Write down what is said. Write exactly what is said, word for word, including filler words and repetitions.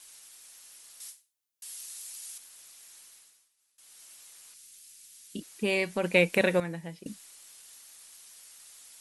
¿Y qué, por qué, qué recomiendas así?